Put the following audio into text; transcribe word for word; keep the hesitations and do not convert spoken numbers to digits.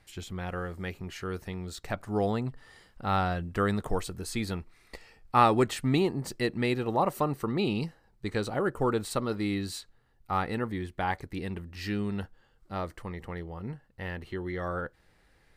It's just a matter of making sure things kept rolling uh, during the course of the season, uh, which meant it made it a lot of fun for me because I recorded some of these uh, interviews back at the end of June of twenty twenty-one, and here we are